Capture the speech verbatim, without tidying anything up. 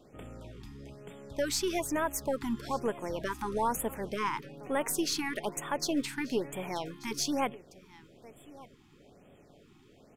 Though she has not spoken publicly about the loss of her dad, Lexi shared a touching tribute to him that she had